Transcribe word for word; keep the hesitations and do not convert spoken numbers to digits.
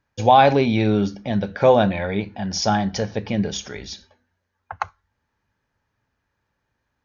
It is widely used in the culinary and scientific industries.